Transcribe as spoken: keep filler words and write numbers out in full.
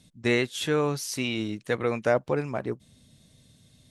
De hecho, si te preguntaba por el Mario